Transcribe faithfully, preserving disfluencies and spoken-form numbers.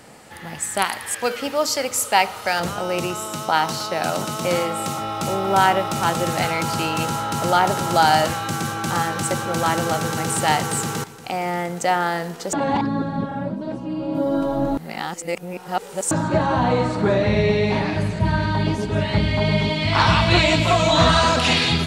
my sets. What people should expect from a ladies' splash show is a lot of positive energy, a lot of love. Um, so I put a lot of love in my sets, and um, just the sky is gray.